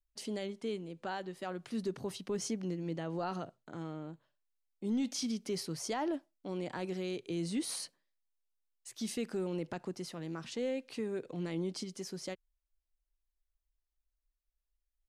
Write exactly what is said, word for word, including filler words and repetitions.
La finalité n'est pas de faire le plus de profit possible, mais d'avoir un, une utilité sociale. On est agréé E S U S, ce qui fait qu'on n'est pas coté sur les marchés, qu'on a une utilité sociale.